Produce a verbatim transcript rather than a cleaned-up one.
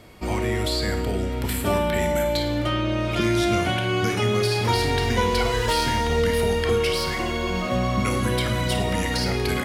Audio sample before payment. Please note that you must listen to the entire sample before purchasing. No returns will be accepted.